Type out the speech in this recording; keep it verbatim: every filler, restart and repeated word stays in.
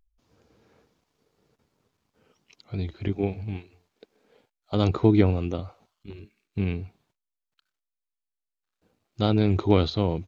아니, 그리고, 음. 아, 난 그거 기억난다. 음, 음. 나는 그거였어.